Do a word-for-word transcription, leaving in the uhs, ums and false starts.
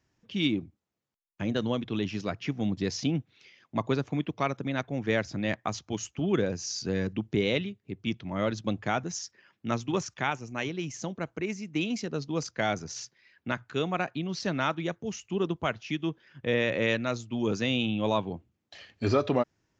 que, ainda no âmbito legislativo, vamos dizer assim, uma coisa ficou muito clara também na conversa, né? As posturas é, do P L, repito, maiores bancadas, nas duas casas, na eleição para a presidência das duas casas, na Câmara e no Senado, e a postura do partido é, é, nas duas, hein, Olavo? Exato,